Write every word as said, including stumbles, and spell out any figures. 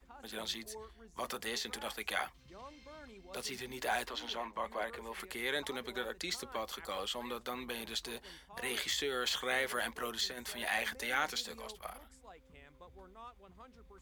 Als je dan ziet wat dat is. En toen dacht ik, ja, dat ziet er niet uit als een zandbak waar ik in wil verkeren. En toen heb ik dat artiestenpad gekozen. Omdat dan ben je dus de regisseur, schrijver en producent van je eigen theaterstuk als het ware.